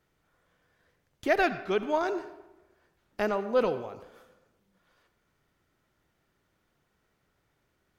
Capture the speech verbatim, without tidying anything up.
Get a good one and a little one.